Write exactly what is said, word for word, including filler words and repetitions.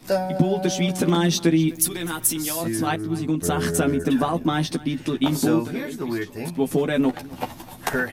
Boulder Schweizer Meisterin. Zudem hat sie im Jahr zweitausendsechzehn mit dem Weltmeistertitel im Boulder, wo vorher noch